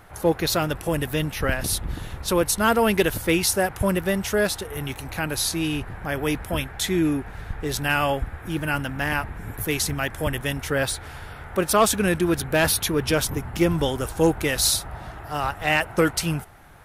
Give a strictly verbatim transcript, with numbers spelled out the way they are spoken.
focus on the point of interest. So it's not only going to face that point of interest, and you can kind of see my waypoint two is now even on the map facing my point of interest, but it's also going to do its best to adjust the gimbal to focus uh, at thirteen